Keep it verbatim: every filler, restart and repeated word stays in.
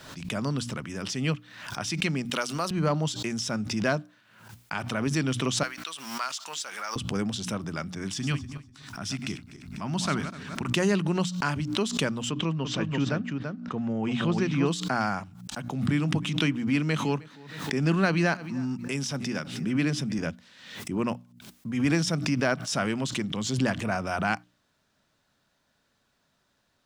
dedicando nuestra vida al Señor. Así que mientras más vivamos en santidad, a través de nuestros hábitos, más consagrados podemos estar delante del Señor. Así que vamos a ver, porque hay algunos hábitos que a nosotros nos ayudan como hijos de Dios a, a cumplir un poquito y vivir mejor, tener una vida en santidad, vivir en santidad. Y bueno, vivir en santidad sabemos que entonces le agradará